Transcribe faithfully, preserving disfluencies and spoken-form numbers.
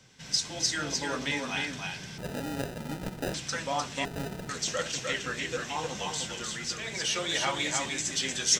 The school's here in the Lower Mainland. Print bond, construction paper, and even envelopes for the reason. I'm going to show you how easy it is to change this.